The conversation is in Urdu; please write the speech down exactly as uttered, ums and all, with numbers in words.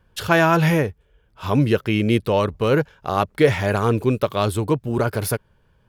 خیال ہے ہم یقینی طور پر آپ کے حیران کن تقاضوں کو پورا کر سک